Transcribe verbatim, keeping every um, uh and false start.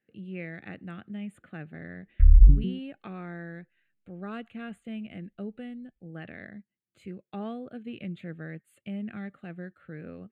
year at Not Nice Clever, we are broadcasting an open letter to all of the introverts in our Clever crew,